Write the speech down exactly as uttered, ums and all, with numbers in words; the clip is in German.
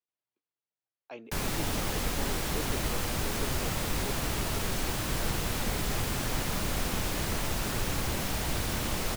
Ein